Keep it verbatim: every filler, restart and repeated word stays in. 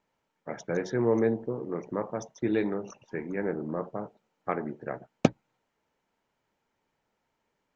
Hasta ese momento los mapas chilenos seguían el mapa arbitral.